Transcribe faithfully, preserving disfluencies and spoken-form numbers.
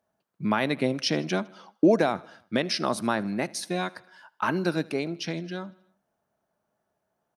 meine Gamechanger oder Menschen aus meinem Netzwerk, andere Gamechanger?